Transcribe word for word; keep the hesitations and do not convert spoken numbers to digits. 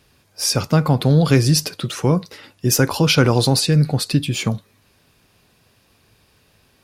Certains cantons résistent toutefois et s'accrochent à leurs anciennes constitutions.